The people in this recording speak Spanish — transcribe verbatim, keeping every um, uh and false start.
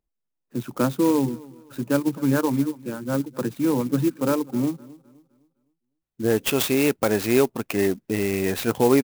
En su caso, ¿sentía algún familiar o amigo que haga algo parecido o algo así fuera de lo común? De hecho, sí, parecido porque eh, ese hobby